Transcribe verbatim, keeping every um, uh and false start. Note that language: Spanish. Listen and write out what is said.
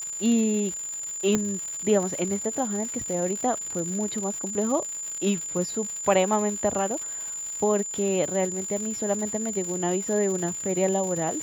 Y en, digamos, en este trabajo en el que estoy ahorita fue mucho más complejo y fue supremamente raro porque realmente a mí solamente me llegó un aviso de una feria laboral